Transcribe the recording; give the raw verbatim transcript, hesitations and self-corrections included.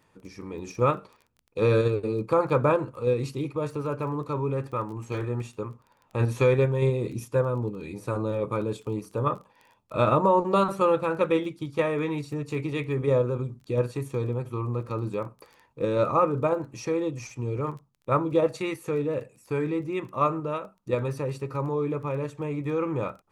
düşünmeni şu an. Ee, kanka ben e, işte ilk başta zaten bunu kabul etmem. Bunu söylemiştim. Hani söylemeyi istemem bunu. İnsanlara paylaşmayı istemem. Ee, ama ondan sonra kanka belli ki hikaye beni içine çekecek ve bir yerde bu gerçeği söylemek zorunda kalacağım. Ee, abi ben şöyle düşünüyorum. Ben bu gerçeği söyle söylediğim anda ya mesela işte kamuoyuyla paylaşmaya gidiyorum ya.